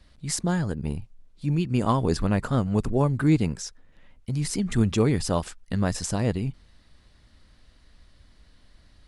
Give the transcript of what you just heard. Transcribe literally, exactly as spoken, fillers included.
You smile at me. You meet me always when I come with warm greetings, and you seem to enjoy yourself in my society.